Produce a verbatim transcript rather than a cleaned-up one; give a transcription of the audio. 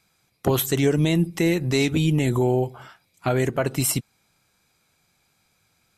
Posteriormente Debbie negó haber participado.